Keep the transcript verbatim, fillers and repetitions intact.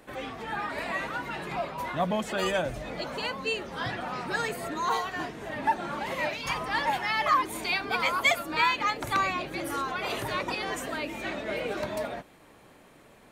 Y'all both say yes. It can't be really small. It doesn't matter. If it's this big, I'm sorry. If it's twenty seconds, like.